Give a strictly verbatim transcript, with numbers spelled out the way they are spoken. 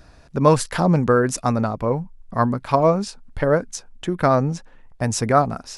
The most common birds on the Napo are macaws, parrots, toucans, and ciganas.